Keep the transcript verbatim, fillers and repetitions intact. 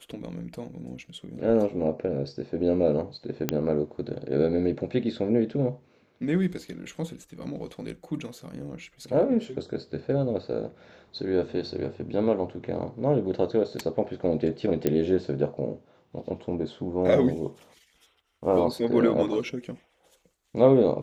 tous tombés en même temps, au moment où je me souviens. Ah non, je me rappelle, euh, c'était fait bien mal, hein. C'était fait bien mal au coude. Il y avait même les pompiers qui sont venus et tout, hein. Mais oui, parce que je pense qu'elle s'était vraiment retourné le coude, j'en sais rien, je sais plus ce qu'elle Ah avait oui, je sais fait. pas ce que c'était fait, là, non, ça, ça lui a fait, ça lui a fait bien mal en tout cas, hein. Non, les beaux tracés, ouais, c'était sympa, puisqu'on était petits, on était léger, ça veut dire qu'on on, on tombait souvent. Ah oui, on- bah, Voilà, on non, s'est c'était. envolé au moindre choc, hein. Ah oui, non,